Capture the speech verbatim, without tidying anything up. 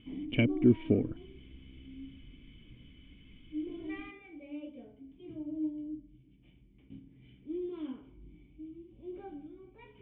Chapter four.